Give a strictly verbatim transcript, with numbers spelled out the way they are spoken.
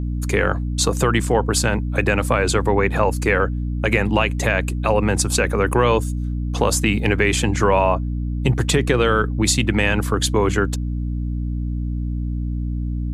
care. So thirty-four percent identify as overweight healthcare. Again, like tech, elements of secular growth, plus the innovation draw. In particular, we see demand for exposure to